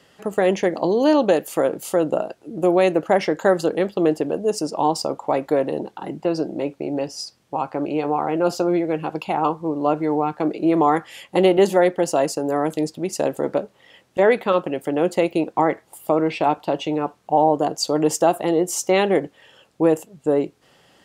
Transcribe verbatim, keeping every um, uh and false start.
I prefer entering a little bit for, for the, the way the pressure curves are implemented, but this is also quite good, and it doesn't make me miss Wacom E M R. I know some of you are going to have a cow who love your Wacom E M R, and it is very precise, and there are things to be said for it, but very competent for note-taking, art, Photoshop, touching up, all that sort of stuff, and it's standard with the